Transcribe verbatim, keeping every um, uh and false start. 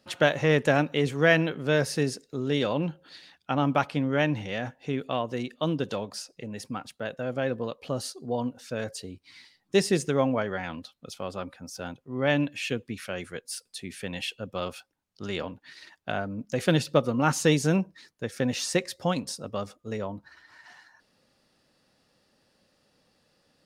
Bet here, Dan, is Rennes versus Lyon. And I'm backing Rennes here, who are the underdogs in this match bet. They're available at plus one thirty. This is the wrong way round, as far as I'm concerned. Rennes should be favourites to finish above Lyon. Um, they finished above them last season. They finished six points above Lyon